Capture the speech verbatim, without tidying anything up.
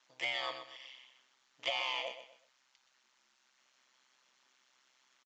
them that